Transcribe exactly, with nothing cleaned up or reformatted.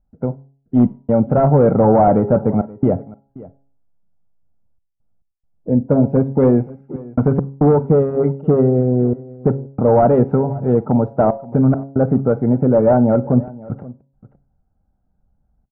y tenía un trabajo de robar esa tecnología. Entonces, pues, entonces tuvo que, que, que robar eso, eh, como estaba en una de las situaciones y se le había dañado el control.